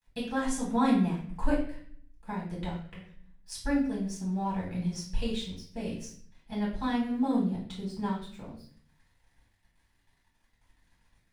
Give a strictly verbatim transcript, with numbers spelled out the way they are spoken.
"A glass of wine, Nat, quick!" cried the doctor, sprinkling some water in his patient's face and applying ammonia to his nostrils.